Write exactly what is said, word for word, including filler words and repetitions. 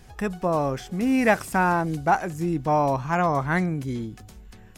که باش میرقصند بعضی با هر آهنگی،